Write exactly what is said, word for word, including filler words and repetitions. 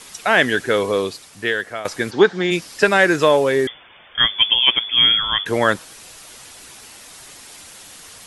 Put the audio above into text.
I am your co-host, Derek Hoskins. With me tonight, as always, Torrance.